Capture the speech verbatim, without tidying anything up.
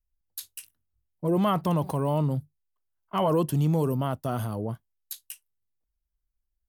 Oroma atọ nọkọrọ ọnụ, a wara otu n'ime oroma atọ ahụ awa.